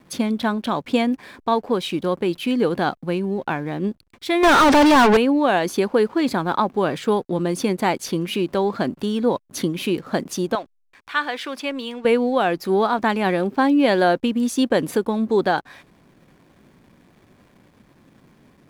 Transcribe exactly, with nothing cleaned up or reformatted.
千张照片，包括许多被拘留的维吾尔人。升任澳大利亚维吾尔协会会长的奥布尔说：“我们现在情绪都很低落，情绪很激动。”他和数千名维吾尔族澳大利亚人翻阅了 B B C 本次公布的